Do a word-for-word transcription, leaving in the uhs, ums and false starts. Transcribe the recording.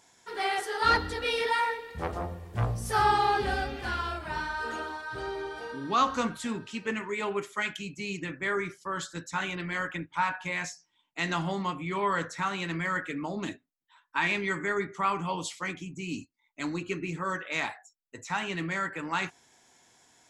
There's a lot to be learned, so look around. Welcome to Keeping It Real with Frankie D, the very first Italian-American podcast and the home of your Italian-American moment. I am your very proud host, Frankie D, and we can be heard at Italian American Life